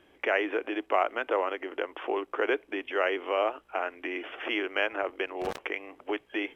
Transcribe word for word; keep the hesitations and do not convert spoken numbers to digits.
guys at the department, I want to give them full credit. The driver and the field men have been working with the